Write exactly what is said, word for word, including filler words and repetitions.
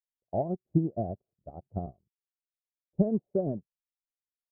R T X dot com. ten cent